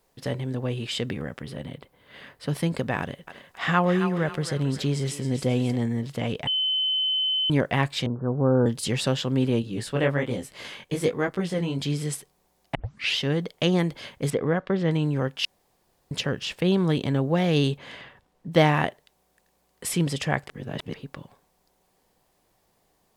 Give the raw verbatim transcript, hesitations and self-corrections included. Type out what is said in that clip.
represent him the way he should be represented. So think about it. How are you representing Jesus in the day in and in the day out? Your actions, your words, your social media use, whatever it is. Is it representing Jesus as it should? And is it representing your church family in a way that seems attractive to that people?